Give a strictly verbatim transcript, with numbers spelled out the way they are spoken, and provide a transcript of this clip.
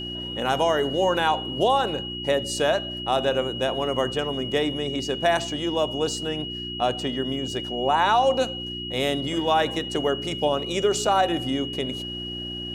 And I've already worn out one headset uh, that, uh, that one of our gentlemen gave me. He said, Pastor, you love listening uh, to your music loud, and you like it to where people on either side of you can hear